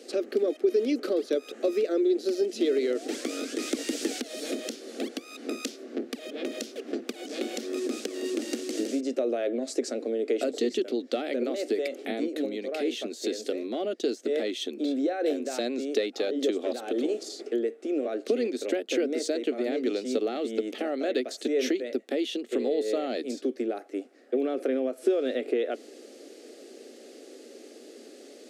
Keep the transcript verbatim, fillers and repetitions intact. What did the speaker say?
have come up with a new concept of the ambulance's interior. Diagnostics and communication a digital diagnostic and communication system monitors the patient and sends data to hospitals. Putting the stretcher at the center of the ambulance allows the paramedics to treat the patient from all sides.